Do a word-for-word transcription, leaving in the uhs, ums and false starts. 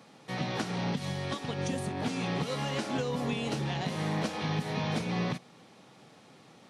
I'ma just be above it, glowing light.